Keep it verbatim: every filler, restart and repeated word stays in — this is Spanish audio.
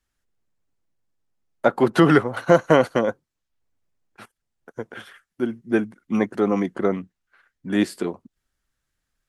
A Cthulhu. Del, del Necronomicron. Listo.